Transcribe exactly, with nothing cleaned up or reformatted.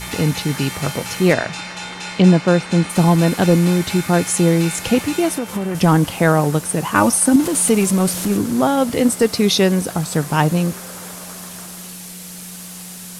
into the purple tier. In the first installment of a new two-part series, K P B S reporter John Carroll looks at how some of the city's most beloved institutions are surviving